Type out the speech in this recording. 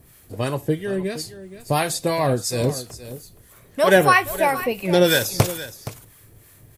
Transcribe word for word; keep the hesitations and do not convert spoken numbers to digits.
The vinyl figure, vinyl I, guess? figure I guess. Five star, five it says. It says. No Whatever. five star Whatever. figure. None of this. None of this.